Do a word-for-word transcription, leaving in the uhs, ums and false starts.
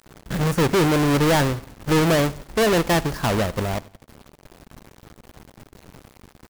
หนังสือพิมพ์มันมีหรือยังรู้ไหมเรื่องนั้นกลายเป็นข่าวใหญ่ไปแล้ว